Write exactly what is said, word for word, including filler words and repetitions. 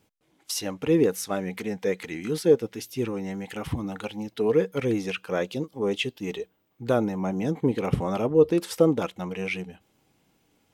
Всем привет, с вами GreenTech Reviews, и это тестирование микрофона гарнитуры Razer Kraken ви четыре. В данный момент микрофон работает в стандартном режиме.